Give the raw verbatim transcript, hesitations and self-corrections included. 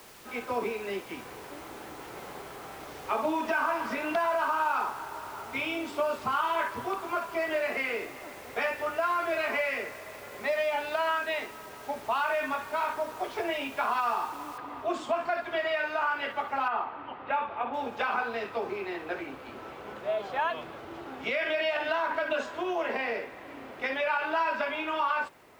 की तौहीन नहीं की। अबू जहल जिंदा रहा, तीन सौ साठ बुत मक्के में रहे, बैतुल्लाह में रहे, मेरे अल्लाह ने कुफारे मक्का को कुछ नहीं कहा। उस वक्त मेरे अल्लाह ने पकड़ा जब अबू जहल ने तौहीन नबी की। ये मेरे अल्लाह का दस्तूर है कि मेरा अल्लाह जमीनों आसमान